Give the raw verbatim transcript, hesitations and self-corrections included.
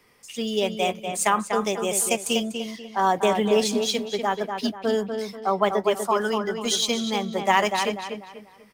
and their example, that they're setting uh, their relationship with other people, uh, whether they're following the vision and the direction